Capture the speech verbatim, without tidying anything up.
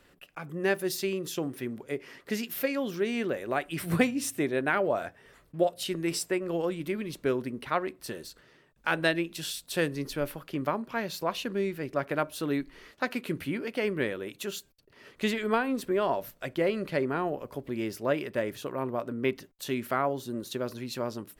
I've never seen something... Because it feels really like you've wasted an hour watching this thing. All you're doing is building characters. And then it just turns into a fucking vampire slasher movie. Like an absolute... Like a computer game, really. It just... Because it reminds me of... A game came out a couple of years later, Dave, sort of around about the mid two thousands, two thousand three, two thousand